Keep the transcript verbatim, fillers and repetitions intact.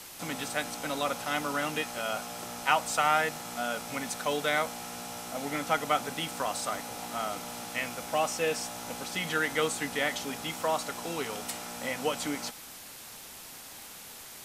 I just hadn't spent a lot of time around it uh, outside uh, when it's cold out. Uh, we're going to talk about the defrost cycle uh, and the process, the procedure it goes through to actually defrost a coil and what to expect.